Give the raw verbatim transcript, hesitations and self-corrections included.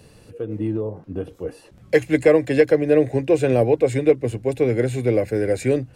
defendido después. Explicaron que ya caminaron juntos en la votación del presupuesto de egresos de la Federación,